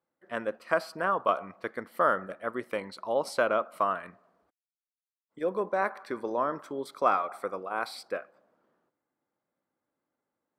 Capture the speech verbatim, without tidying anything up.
and the Test Now button to confirm that everything's all set up fine. You'll go back to Valarm Tools Cloud for the last step.